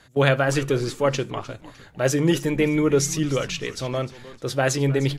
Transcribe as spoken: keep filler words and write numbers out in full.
Woher weiß ich, dass ich Fortschritt mache? Weiß ich nicht, indem nur das Ziel dort steht, sondern das weiß ich, indem ich